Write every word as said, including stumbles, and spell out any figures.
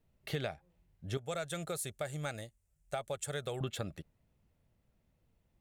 ଦେଖିଲା, ଯୁବରାଜଙ୍କ ସିପାହୀମାନେ ତା ପଛରେ ଦୌଡ଼ୁଛନ୍ତି ।